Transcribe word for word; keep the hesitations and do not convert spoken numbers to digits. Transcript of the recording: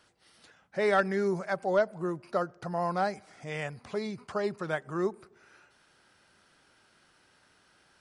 Hey, our new F O F group starts tomorrow night, and please pray for that group.